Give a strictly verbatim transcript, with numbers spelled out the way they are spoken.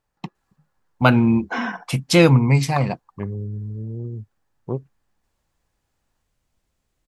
มันเท็กเจอร์มันไม่ใช่ละอืมอุ๊ย